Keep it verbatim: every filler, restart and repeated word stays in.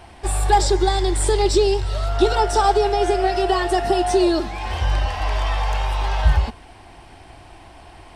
Special blend and synergy. Give it up to all the amazing reggae bands that play to you.